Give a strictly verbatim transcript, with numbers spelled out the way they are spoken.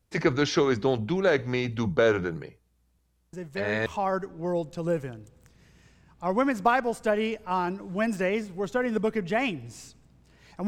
The of the show is don't do like me, do better than me. It's a very and hard world to live in. Our women's Bible study on Wednesdays, we're studying the book of James.